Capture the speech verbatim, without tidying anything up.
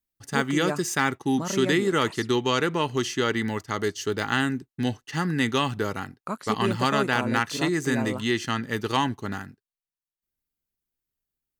محتویات سرکوب شده ای را که دوباره با هوشیاری مرتبط شده اند محکم نگاه دارند و آنها را در نقشه زندگیشان ادغام کنند.